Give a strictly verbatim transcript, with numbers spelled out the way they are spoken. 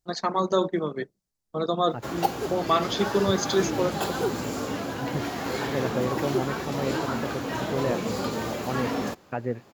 মানে সামাল দাও কিভাবে? মানে তোমার আচ্ছা, উম, কোনো মানসিক কোনো স্ট্রেস পড়ে না তো? আচ্ছা দেখো, এরকম অনেক সময় এরকম একটা পরিস্থিতি চলে আসে যে অনেক কাজের